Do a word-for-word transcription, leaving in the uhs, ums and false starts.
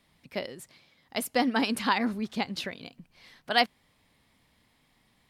because I spend my entire weekend training. But I